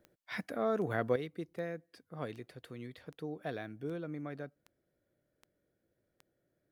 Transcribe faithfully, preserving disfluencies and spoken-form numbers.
Hát a ruhába épített, hajlítható-nyújtható elemből, ami majd a